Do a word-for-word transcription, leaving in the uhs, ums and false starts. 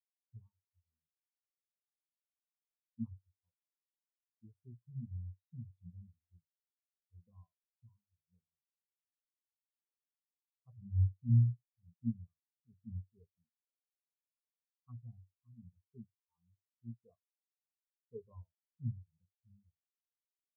那也是充满了圣神的能力，回到家里内。他的母亲走进了附近各地，他在他们的会堂支教，受到圣神的充满。